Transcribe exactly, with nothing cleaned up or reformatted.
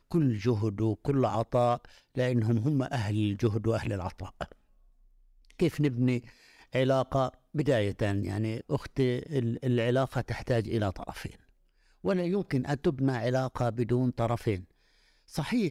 كل جهد وكل عطاء، لأنهم هم أهل الجهد وأهل العطاء. كيف نبني علاقة؟ بداية يعني أختي العلاقة تحتاج إلى طرفين، ولا يمكن أن تبنى علاقة بدون طرفين. صحيح